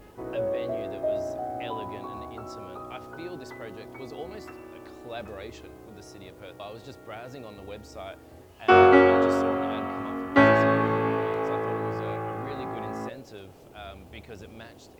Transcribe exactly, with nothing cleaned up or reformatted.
a venue that was elegant and intimate. I feel this project was almost a collaboration with the City of Perth. I was just browsing on the website and I just saw an ad come up for business. So I thought it was a, a really good incentive um, because it matched